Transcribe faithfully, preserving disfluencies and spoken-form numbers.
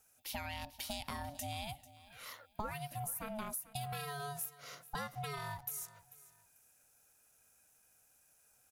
period P O D, or you can send us emails, love notes,